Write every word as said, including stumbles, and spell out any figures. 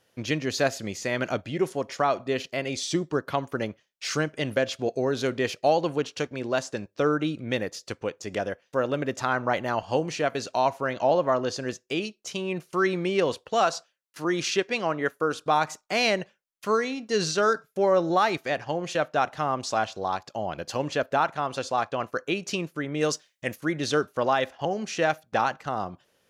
ginger sesame salmon, a beautiful trout dish, and a super comforting shrimp and vegetable orzo dish, all of which took me less than thirty minutes to put together. For a limited time right now, Home Chef is offering all of our listeners eighteen free meals, plus free shipping on your first box and free dessert for life at homechef.com slash locked on. That's homechef.com slash locked on for eighteen free meals and free dessert for life. homechef.com